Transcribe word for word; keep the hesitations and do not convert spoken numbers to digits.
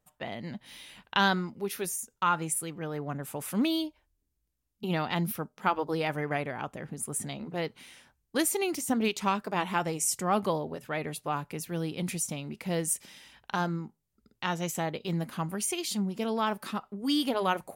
been, um, which was obviously really wonderful for me, you know, and for probably every writer out there who's listening. But listening to somebody talk about how they struggle with writer's block is really interesting because, um, as I said in the conversation, we get a lot of co- we get a lot of